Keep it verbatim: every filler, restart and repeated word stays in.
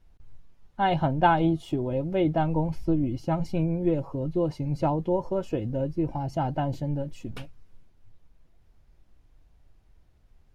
爱很大一曲为未丹公司与相信音乐合作行销多喝水的计划下诞生的曲目。